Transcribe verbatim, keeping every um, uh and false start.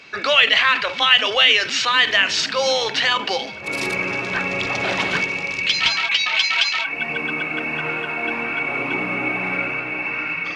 We're going to have to find a way inside that skull temple.